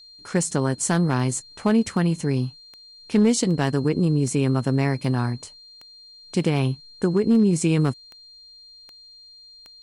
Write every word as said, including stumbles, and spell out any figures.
Crystal at Sunrise, twenty twenty-three. Commissioned by the Whitney Museum of American Art. Today, the Whitney Museum of